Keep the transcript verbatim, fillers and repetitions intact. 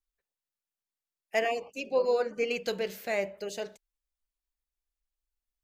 Era tipo col delitto perfetto, cioè il